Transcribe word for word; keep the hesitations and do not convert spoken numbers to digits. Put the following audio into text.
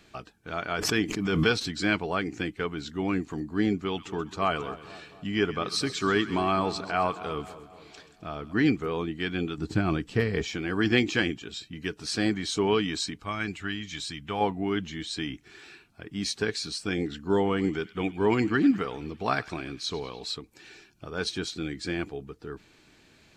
I think the best example I can think of is going from Greenville toward Tyler. You get about six or eight miles out of uh, Greenville, and you get into the town of Cache, and everything changes. You get the sandy soil, you see pine trees, you see dogwoods, you see uh, East Texas things growing that don't grow in Greenville in the blackland soil. So uh, that's just an example, but they're